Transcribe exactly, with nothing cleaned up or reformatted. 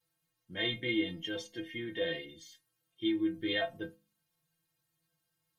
Maybe in just a few days he would be at the